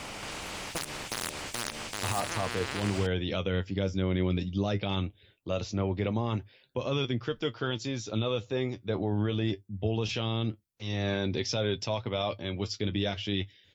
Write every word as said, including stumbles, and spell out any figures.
a hot topic one way or the other. If you guys know anyone that you'd like on, let us know. We'll get them on. But other than cryptocurrencies, another thing that we're really bullish on and excited to talk about, and what's going to be actually